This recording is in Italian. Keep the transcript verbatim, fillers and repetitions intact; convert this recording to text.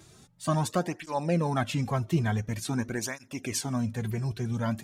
Sono state più o meno una cinquantina le persone presenti che sono intervenute durante